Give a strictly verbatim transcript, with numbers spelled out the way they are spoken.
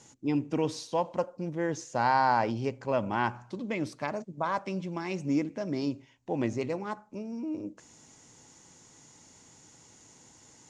entrou só para conversar e reclamar. Tudo bem, os caras batem demais nele também. Pô, mas ele é um, um